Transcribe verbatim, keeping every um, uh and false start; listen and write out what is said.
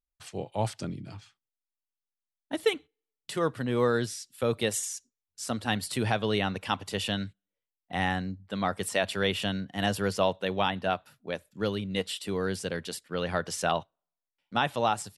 for often enough. I think tourpreneurs focus sometimes too heavily on the competition and the market saturation. And as a result, they wind up with really niche tours that are just really hard to sell. My philosophy